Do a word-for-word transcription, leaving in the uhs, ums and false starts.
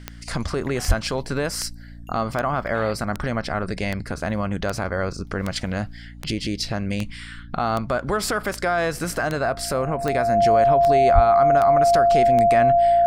completely essential to this. Um, if I don't have arrows, then I'm pretty much out of the game, because anyone who does have arrows is pretty much going to G G ten me. Um, but we're surface, guys. This is the end of the episode. Hopefully you guys enjoyed. Hopefully uh, I'm gonna I'm gonna start caving again